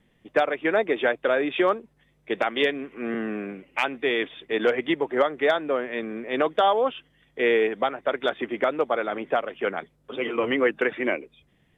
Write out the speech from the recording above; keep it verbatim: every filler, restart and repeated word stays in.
amistad regional, que ya es tradición, que también mmm, antes eh, los equipos que van quedando en, en octavos eh, van a estar clasificando para la amistad regional. O sea que el domingo hay tres finales.